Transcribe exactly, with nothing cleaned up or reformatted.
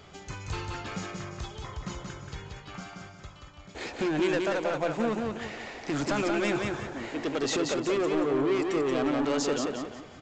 Linda tarde para jugar al fútbol, disfrutando conmigo. ¿Qué te pareció el partido? ¿Cómo lo viviste? Ganando dos a cero.